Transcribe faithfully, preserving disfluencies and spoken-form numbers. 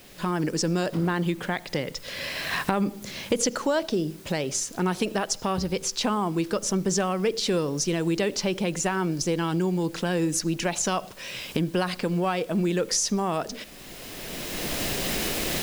time, and it was a Merton man who cracked it. Um, it's a quirky place, and I think that's part of its charm. We've got some bizarre rituals. You know, we don't take exams in our normal clothes. We dress up in black and white, and we look smart.